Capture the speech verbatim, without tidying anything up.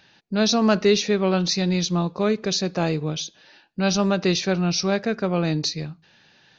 No és el mateix fer valencianisme a Alcoi que a Setaigües; no és el mateix fer-ne a Sueca que a València.